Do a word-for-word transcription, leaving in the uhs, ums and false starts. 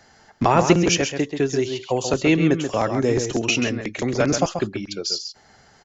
Masing beschäftigte sich außerdem mit Fragen der historischen Entwicklung seines Fachgebietes.